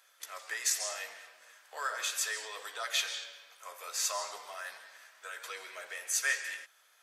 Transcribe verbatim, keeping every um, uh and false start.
a bass line, or I should say, well, a reduction of a song of mine that I play with my band Sveti.